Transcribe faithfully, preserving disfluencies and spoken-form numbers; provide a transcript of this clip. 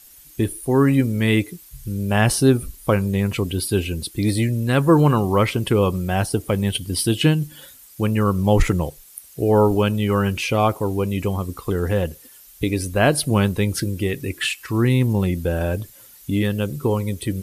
before you make massive financial decisions, because you never want to rush into a massive financial decision when you're emotional or when you're in shock or when you don't have a clear head, because that's when things can get extremely bad. You end up going into